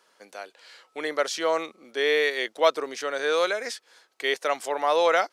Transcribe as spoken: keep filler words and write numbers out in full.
Una inversión de cuatro millones de dólares que es transformadora